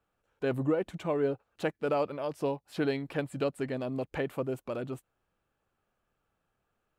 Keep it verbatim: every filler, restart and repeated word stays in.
They have a great tutorial, check that out, and also shilling Kenzie Dots again. I'm not paid for this, but I just